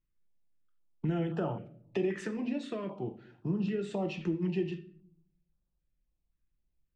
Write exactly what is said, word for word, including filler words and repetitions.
Não, então, teria que ser um dia só, pô. Um dia só, tipo, um dia de